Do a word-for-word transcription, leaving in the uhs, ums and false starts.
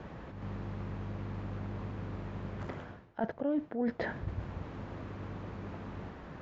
открой пульт